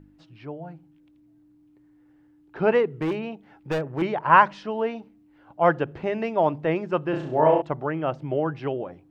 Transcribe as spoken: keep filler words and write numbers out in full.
joy? Could it be that we actually are depending on things of this world to bring us more joy